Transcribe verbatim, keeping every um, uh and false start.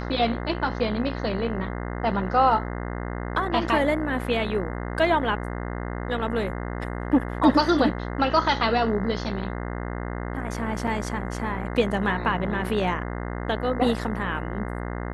เฟียนี่เอ้ยมาเฟียนี่ไม่เคยเล่นนะแต่มันก็อ้าวคล้ายน้องเคยเล่นมาเฟียอยู่ก็ยอมรับยอมรับเลยๆอ๋อก็คือเหมือนมันก็คล้ายๆแวร์วูฟเลยใช่ไหมใช่ใช่ใช่ใช่ใช่เปลี่ยนจากหมาป่าเป็นมาเฟียแล้วก็มีคำถาม